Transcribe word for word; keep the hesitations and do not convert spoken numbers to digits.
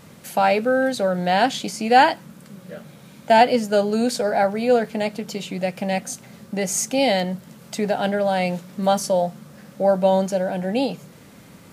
fibers or mesh. You see that? Yeah. That is the loose or areolar connective tissue that connects this skin to the underlying muscle or bones that are underneath.